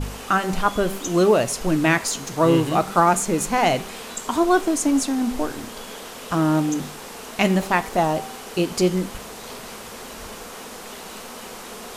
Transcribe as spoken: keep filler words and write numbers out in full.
on top of Lewis when Max drove mm-hmm. across his head. All of those things are important. Um, and the fact that it didn't